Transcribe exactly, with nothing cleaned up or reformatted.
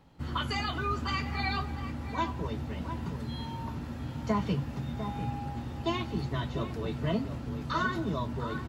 I said, oh, who's that girl? What boyfriend? What boyfriend? Daffy. Daffy. Daffy's not your boyfriend. I'm your boyfriend.